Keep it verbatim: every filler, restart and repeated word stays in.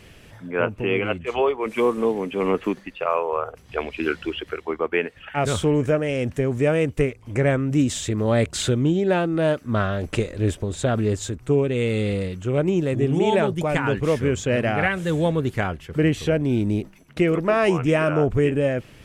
Grazie, grazie a voi, buongiorno, buongiorno a tutti, ciao, diamoci del tu se per voi va bene. Assolutamente, no. Ovviamente grandissimo ex Milan, ma anche responsabile del settore giovanile del uomo Milan di quando calcio, proprio c'era un grande uomo di calcio Brescianini, che ormai diamo per